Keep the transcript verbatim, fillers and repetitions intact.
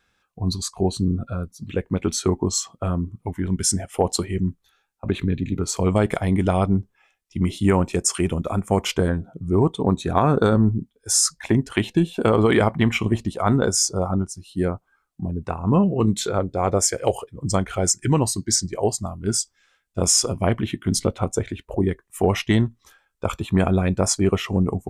unseres großen äh, Black Metal Zirkus ähm, irgendwie so ein bisschen hervorzuheben, habe ich mir die liebe Solveig eingeladen, die mir hier und jetzt Rede und Antwort stellen wird. Und ja, ähm, es klingt richtig, also ihr habt nehmt schon richtig an, es äh, handelt sich hier um eine Dame. Und äh, da das ja auch in unseren Kreisen immer noch so ein bisschen die Ausnahme ist, dass äh, weibliche Künstler tatsächlich Projekten vorstehen, dachte ich mir, allein das wäre schon irgendwo